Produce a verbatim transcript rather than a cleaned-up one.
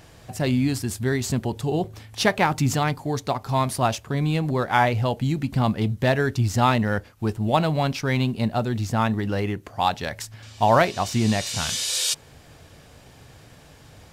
That's how you use this very simple tool. Check out design course dot com slash premium where I help you become a better designer with one-on-one training and other design related projects. All right, I'll see you next time.